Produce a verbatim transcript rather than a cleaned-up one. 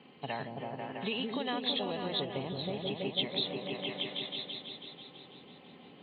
The Equinox delivers advanced safety features.